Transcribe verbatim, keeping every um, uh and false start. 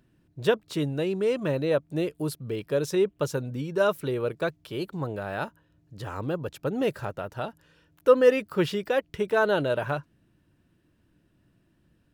जब चेन्नई में मैंने अपने उस बेकर से पसंदीदा फ़्लेवर का केक मंगाया जहाँ मैं बचपन में खाता था तो मेरी खुशी का ठिकाना न रहा।